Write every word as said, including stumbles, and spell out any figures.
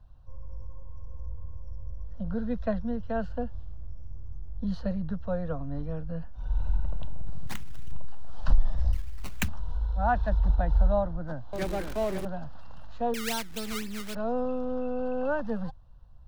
گرگ کشمیر که هسته یه سری دو پایی راه میگرده هر کس که پیسه دار بوده یا برکار بوده شاید یک دانه میبره